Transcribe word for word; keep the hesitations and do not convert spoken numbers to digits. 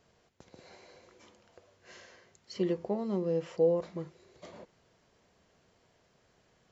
силиконовые формы